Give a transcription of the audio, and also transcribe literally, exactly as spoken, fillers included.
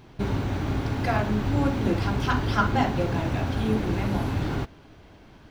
การพูดหรือทักทักแบบเดียวกันกับที่คุณแม่บอก